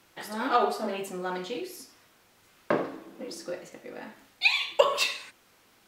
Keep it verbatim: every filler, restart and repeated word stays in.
Uh-huh. Oh, so we need some lemon juice. We just squirt this everywhere.